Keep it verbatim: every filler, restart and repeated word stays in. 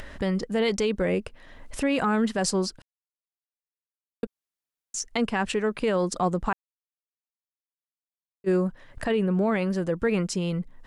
happened that at daybreak, three armed vessels and captured or killed all the pirates who, cutting the moorings of their brigantine,